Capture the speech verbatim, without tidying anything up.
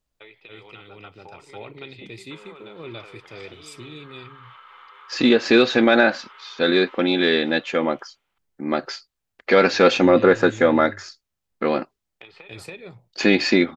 ¿La viste en alguna plataforma en específico o la fuiste a ver al cine? Sí, hace dos semanas salió disponible en H B O Max. Max. Que ahora se va a llamar otra vez H B O Mm, Max. Pero bueno. ¿En serio? Sí, sí.